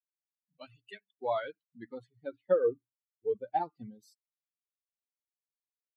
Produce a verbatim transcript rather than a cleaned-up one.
But he kept quiet because he had heard what the alchemist